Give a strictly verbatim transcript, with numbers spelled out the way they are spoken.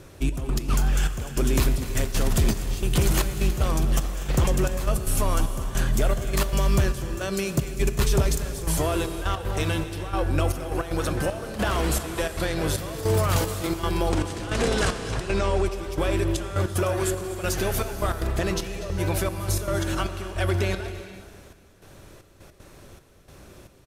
Don't believe in H O G. She keep playing me dumb. I'm a player of fun. Y'all don't really know my mental. Let me give you the picture like this. Falling out in a drought. No flow rain was I'm pouring down. See that pain was around. See my motive kinda loud. Didn't know which which way to turn. Flow was cool, but I still feel burned. Energy, you gon' feel my surge. I'ma kill everything like